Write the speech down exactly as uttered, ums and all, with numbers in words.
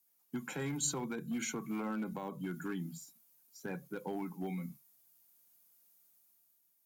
"You came so that you should learn about your dreams," said the old woman.